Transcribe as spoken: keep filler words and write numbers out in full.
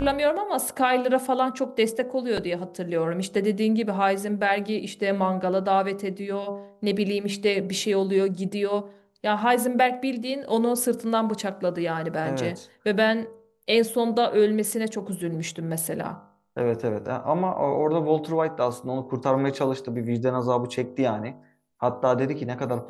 hatırlamıyorum ama Skyler'a falan çok destek oluyor diye hatırlıyorum. İşte dediğin gibi Heisenberg'i işte mangala davet ediyor. Ne bileyim işte bir şey oluyor gidiyor. Ya Heisenberg bildiğin onu sırtından bıçakladı yani bence. Evet. Ve ben en sonda ölmesine çok üzülmüştüm mesela. Evet, evet. A- ama o- orada Walter White de aslında onu kurtarmaya çalıştı. Bir vicdan azabı çekti yani. Hatta dedi ki ne kadar